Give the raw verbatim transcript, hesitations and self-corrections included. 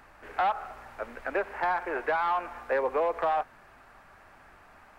Up, and this half is down. They will go across.